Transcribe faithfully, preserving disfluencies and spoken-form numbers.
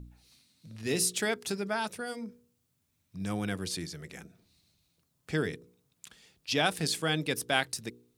This trip to the bathroom, no one ever sees him again. Period. Jeff, his friend, gets back to the